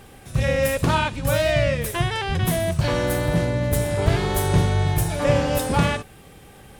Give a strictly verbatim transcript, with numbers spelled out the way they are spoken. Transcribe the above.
Hey, Parky Way.